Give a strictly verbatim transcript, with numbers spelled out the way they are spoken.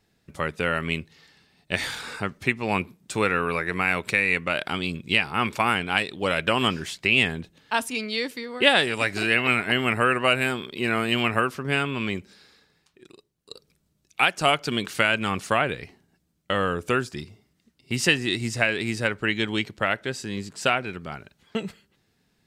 part there. I mean, people on Twitter were like, am I okay? But I mean, yeah, I'm fine. I What I don't understand. Asking you if you were. Yeah, you're like, has anyone, anyone heard about him? You know, anyone heard from him? I mean, I talked to McFadden on Friday or Thursday. He says he's had he's had a pretty good week of practice and he's excited about it.